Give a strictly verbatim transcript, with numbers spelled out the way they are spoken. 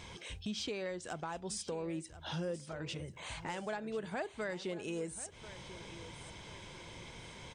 He shares a Bible Stories Hood version. And what I mean with Hood version is